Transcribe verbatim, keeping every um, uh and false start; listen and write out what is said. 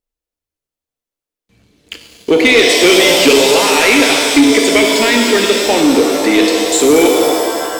Okay, it's early July. I think it's about time for another pond update. So